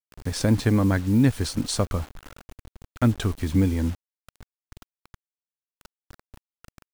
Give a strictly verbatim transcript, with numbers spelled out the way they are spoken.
They sent him a magnificent supper, and took his million.